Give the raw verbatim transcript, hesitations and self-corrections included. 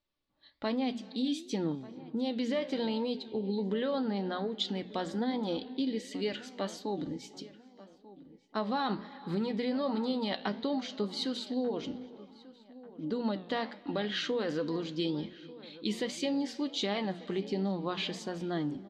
Понять истину не обязательно иметь углубленные научные познания или сверхспособности. А вам внедрено мнение о том, что все сложно. Думать так – большое заблуждение, и совсем не случайно вплетено в ваше сознание.